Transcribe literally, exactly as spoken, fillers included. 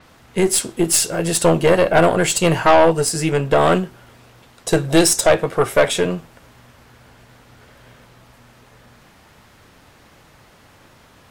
It's, it's, I just don't get it. I don't understand how this is even done to this type of perfection.